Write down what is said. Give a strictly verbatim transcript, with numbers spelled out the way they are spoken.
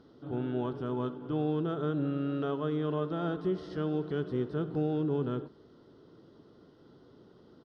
هم وتودون أن غير ذات الشوكة تكون لكم